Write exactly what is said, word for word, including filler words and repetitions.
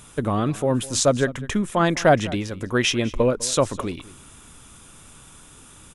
Aegon forms the subject of two fine tragedies of the Grecian poet Sophocles.